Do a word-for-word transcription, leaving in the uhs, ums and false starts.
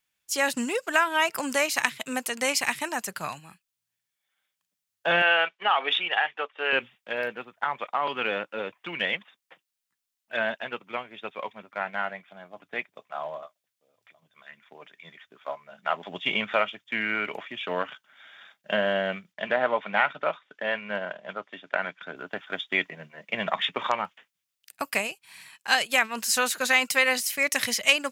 Het is juist nu belangrijk om deze ag- met deze agenda te komen. Uh, nou, we zien eigenlijk dat, uh, uh, dat het aantal ouderen uh, toeneemt. Uh, en dat het belangrijk is dat we ook met elkaar nadenken van... Hey, wat betekent dat nou uh, op lange termijn voor het inrichten van... Uh, nou, bijvoorbeeld je infrastructuur of je zorg. Uh, en daar hebben we over nagedacht. En, uh, en dat is uiteindelijk dat heeft geresulteerd in een, in een actieprogramma. Oké. Okay. Uh, ja, want zoals ik al zei, in tweeduizend veertig is één op